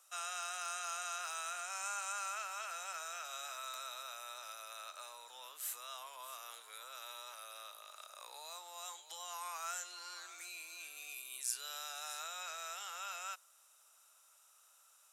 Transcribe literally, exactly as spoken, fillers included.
الميزان